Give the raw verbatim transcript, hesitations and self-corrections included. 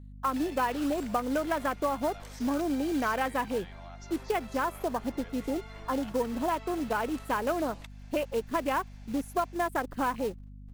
आम्ही गाडीने बंगलोरला जातो आहोत म्हणून मी नाराज आहे. इतक्या जास्त वाहतुकीतून आणि गोंधळातून गाडी चालवणं हे एखाद्या दुःस्वप्नासारखं आहे.